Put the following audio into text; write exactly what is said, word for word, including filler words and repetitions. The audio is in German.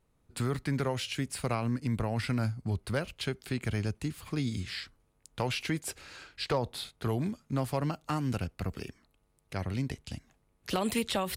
Die Wirte in der Ostschweiz vor allem in Branchen, wo die Wertschöpfung relativ klein ist. Die Ostschweiz steht darum noch vor einem anderen Problem. Caroline Dettling. Die Landwirtschaft